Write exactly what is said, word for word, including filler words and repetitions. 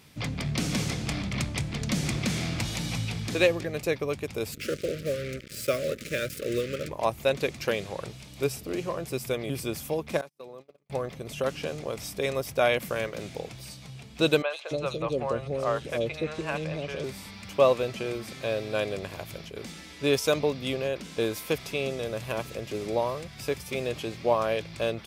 Today we're going to take a look at this triple horn solid cast aluminum authentic train horn. This three horn system uses full cast aluminum horn construction with stainless diaphragm and bolts. The dimensions of the horn are fifteen and a half inches, twelve inches, and nine and a half inches. The assembled unit is fifteen and a half inches long, sixteen inches wide, and